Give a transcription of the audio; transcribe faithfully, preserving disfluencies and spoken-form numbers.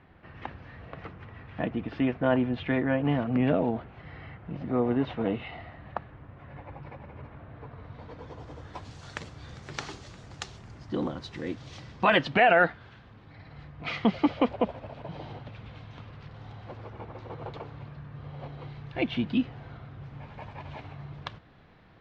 In fact, you can see it's not even straight right now. No. Need to go over this way. Still not straight. But it's better! Hi, Cheeky.